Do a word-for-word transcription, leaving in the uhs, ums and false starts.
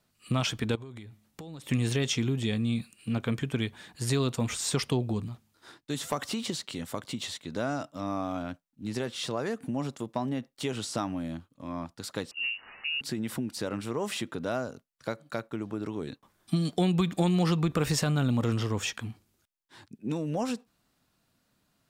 наши педагоги, полностью незрячие люди, они на компьютере сделают вам все, что угодно. То есть фактически, фактически, да, незрячий человек может выполнять те же самые, так сказать, функции, не функции аранжировщика, да, как, как и любой другой. Он, быть, он может быть профессиональным аранжировщиком. Ну, может.